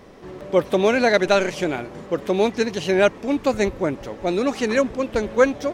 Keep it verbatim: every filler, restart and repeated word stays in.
Puerto Montt es la capital regional. Puerto Montt tiene que generar puntos de encuentro. Cuando uno genera un punto de encuentro,